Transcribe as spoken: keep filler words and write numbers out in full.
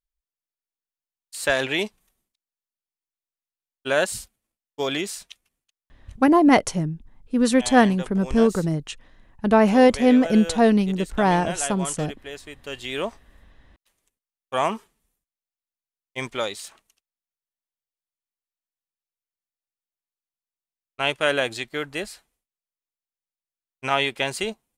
salary plus police. When I met him, he was returning from a pilgrimage, and I heard him intoning the prayer of sunset. I want to replace with the zero from employees. Now if I'll execute this, now you can see